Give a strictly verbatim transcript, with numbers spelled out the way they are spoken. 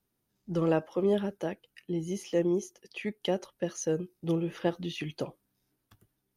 Dans la première attaque, les islamistes tuent quatre personnes, dont le frère du sultan.